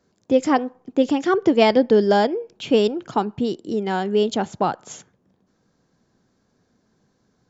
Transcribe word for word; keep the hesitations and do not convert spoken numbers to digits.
They can they can come together to learn train compete in a range of sports